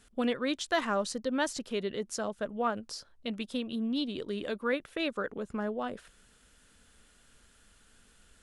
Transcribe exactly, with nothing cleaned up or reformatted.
When it reached the house, it domesticated itself at once, and became immediately a great favorite with my wife.